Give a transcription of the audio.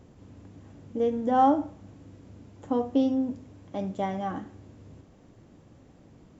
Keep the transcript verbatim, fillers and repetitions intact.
Lindell Tobin and Janna